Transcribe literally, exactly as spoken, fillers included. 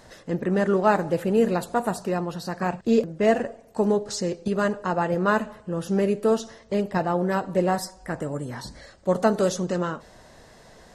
En primer lugar, definir las plazas que íbamos a sacar y ver cómo se iban a baremar los méritos en cada una de las categorías. Por tanto, es un tema